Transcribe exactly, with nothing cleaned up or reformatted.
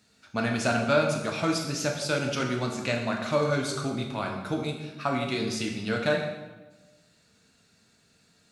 My name is Adam Burns, I'm your host for this episode, and joining me once again my co-host Courtney Pine. Courtney, how are you doing this evening? You okay?